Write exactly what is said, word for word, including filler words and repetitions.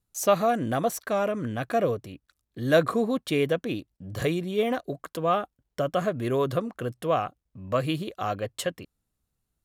सः नमस्कारं न करोति , लघुः चेदपि धैर्येण उक्त्वा ततः विरोधं कृत्वा बहिः आगच्छति ।